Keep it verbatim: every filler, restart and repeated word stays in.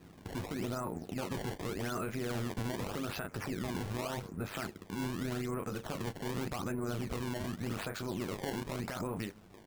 you think about what this is, you know, if you're not going to set the treatment as well, the fact, you know, you were up at the top of the corner, battling with everybody, more, you know, sexual, you know, open point gap over you.